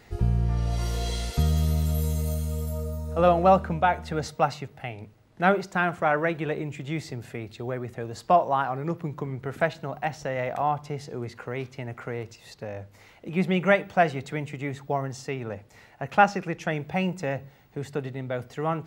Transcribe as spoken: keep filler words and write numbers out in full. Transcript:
Hello and welcome back to A Splash of Paint. Now it's time for our regular introducing feature where we throw the spotlight on an up-and-coming professional S A A artist who is creating a creative stir. It gives me great pleasure to introduce Warren Seeley, a classically trained painter who studied in both Toronto